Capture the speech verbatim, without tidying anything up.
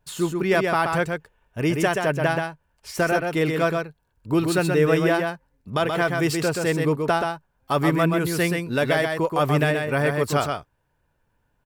सुप्रिया पाठक, रिचा चड्डा, शरद केलकर, गुलसन देवैया, बर्खा बिष्ट सेनगुप्ता, अभिमन्यु सिंह लगायतको अभिनय रहेको छ।